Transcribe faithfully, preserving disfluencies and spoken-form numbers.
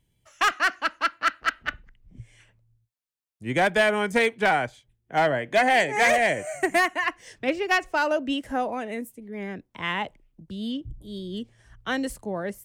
You got that on tape, Josh? All right, go ahead, go ahead. Make sure you guys follow B Co on Instagram at B E underscore